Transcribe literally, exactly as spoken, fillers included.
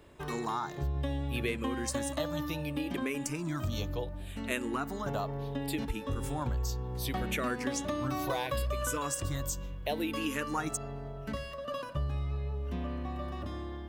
alive. eBay Motors has everything you need to maintain your vehicle and level it up to peak performance. Superchargers, roof racks, exhaust kits, L E D headlights,